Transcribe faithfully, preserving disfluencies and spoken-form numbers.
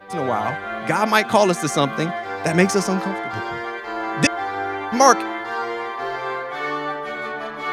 in a while, God might call us to something that makes us uncomfortable. Mark